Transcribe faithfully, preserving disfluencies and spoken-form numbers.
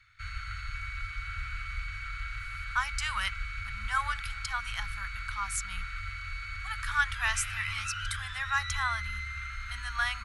I do it, but no one can tell the effort it costs me. What a contrast there is between their vitality and the language